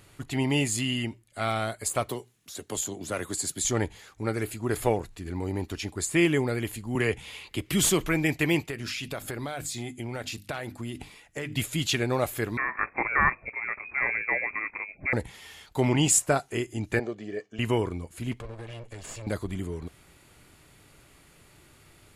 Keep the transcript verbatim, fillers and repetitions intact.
ultimi mesi uh, è stato, se posso usare questa espressione, una delle figure forti del Movimento cinque Stelle, una delle figure che più sorprendentemente è riuscita a fermarsi in una città in cui è difficile non affermare comunista, e intendo dire Livorno. Filippo Noverin è il sindaco di Livorno.